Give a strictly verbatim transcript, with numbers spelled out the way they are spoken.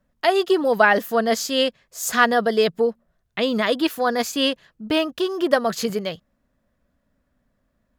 ꯑꯩꯒꯤ mobile phone ꯑꯁꯤ ꯁꯥꯟꯅꯕ ꯂꯦꯞꯄꯨ꯫ ꯑꯩꯅ ꯑꯩꯒꯤ ꯐꯣꯟ ꯑꯁꯤ ꯕꯦꯡꯀꯤꯡꯒꯤꯗꯃꯛ ꯁꯤꯖꯤꯟꯅꯩ꯫